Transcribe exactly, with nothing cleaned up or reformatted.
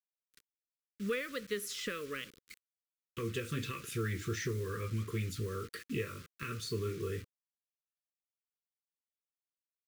Where would this show rank? Oh, definitely top three for sure of McQueen's work. Yeah, absolutely.